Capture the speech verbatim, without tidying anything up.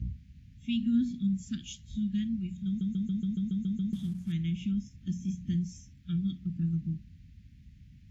Figures on such students with no financial assistance are not available.